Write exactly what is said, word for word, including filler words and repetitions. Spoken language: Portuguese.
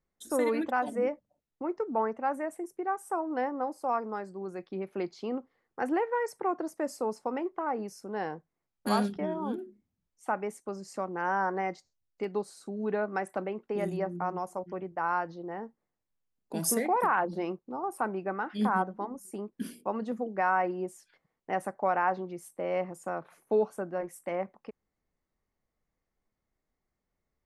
Isso, Seria e muito bom. trazer, muito bom, e trazer essa inspiração, né? Não só nós duas aqui refletindo, mas levar isso para outras pessoas, fomentar isso, né? Eu acho que é um- Uhum. saber se posicionar, né? De ter doçura, mas também ter ali a, a Sim, nossa autoridade, né? E com com certeza. coragem. Nossa, amiga, marcado. Uhum. Vamos sim. Vamos divulgar isso, né, essa coragem de Esther, essa força da Esther, porque